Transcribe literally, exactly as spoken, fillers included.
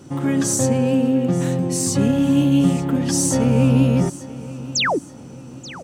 Secrecy, secrecy.